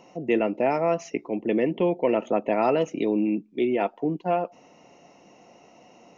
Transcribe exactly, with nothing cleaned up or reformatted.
delantera se complementó con las laterales y un mediapunta